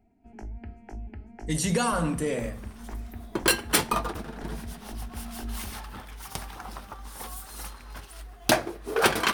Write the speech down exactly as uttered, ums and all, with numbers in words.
È gigante!